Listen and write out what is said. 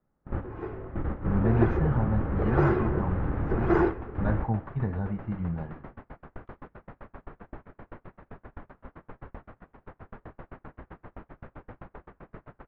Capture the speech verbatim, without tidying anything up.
Le magicien ramassit l'un et l'autre, mal compris la gravité du mal.